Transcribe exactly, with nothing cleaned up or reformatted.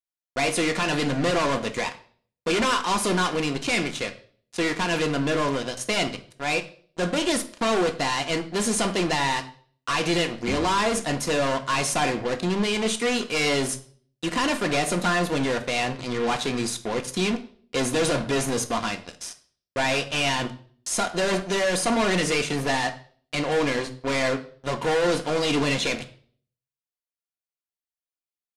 right? So you're kind of in the middle of the draft. But you're not also not winning the championship. So you're kind of in the middle of the standings, right? The biggest pro with that, and this is something that I didn't realize until I started working in the industry, is you kind of forget sometimes when you're a fan and you're watching these sports teams, is there's a business behind this, right? And so, there, there are some organizations that, and owners, where the goal is only to win a championship.